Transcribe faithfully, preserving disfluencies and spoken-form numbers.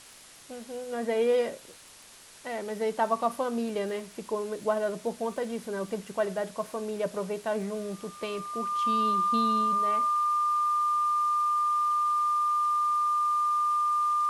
Uhum, mas aí, é, mas aí tava com a família, né? Ficou guardado por conta disso, né? O tempo de qualidade com a família, aproveitar junto, o tempo, curtir, rir, né?